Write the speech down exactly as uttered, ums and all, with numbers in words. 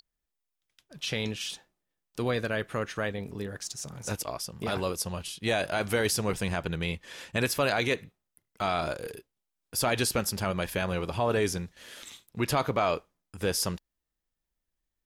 changed the way that I approach writing lyrics to songs. That's awesome. Yeah. I love it so much. Yeah, a very similar thing happened to me. And it's funny, I get, uh, so I just spent some time with my family over the holidays, and we talk about this sometimes.